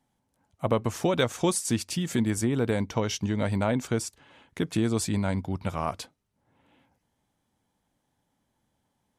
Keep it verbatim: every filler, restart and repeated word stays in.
Aber bevor der Frust sich tief in die Seele der enttäuschten Jünger hineinfrisst, gibt Jesus ihnen einen guten Rat.